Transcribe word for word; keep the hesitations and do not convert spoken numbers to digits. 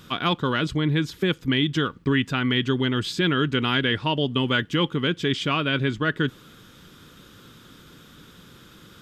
Alcaraz win his fifth major. Three-time major winner Sinner denied a hobbled Novak Djokovic a shot at his record